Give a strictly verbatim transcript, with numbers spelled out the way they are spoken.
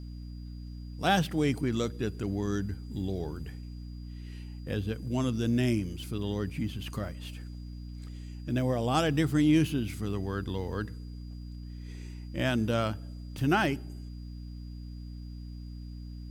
Last week we looked at the word Lord as one of the names for the Lord Jesus Christ. And there were a lot of different uses for the word Lord. And uh, tonight